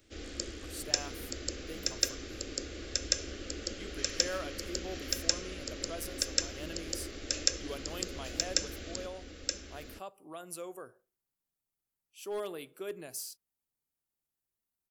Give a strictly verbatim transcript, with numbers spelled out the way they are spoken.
of staff, they comfort me. You prepare a table before me in the presence of my enemies. You anoint my head with oil. My cup runs over. Surely goodness